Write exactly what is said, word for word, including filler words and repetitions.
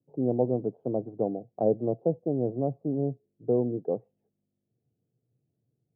nie mogę wytrzymać w domu, a jednocześnie nieznośny był mi gość.